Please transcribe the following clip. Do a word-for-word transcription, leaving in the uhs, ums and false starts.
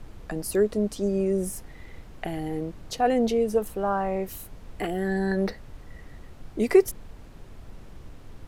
uncertainties and challenges of life, and you could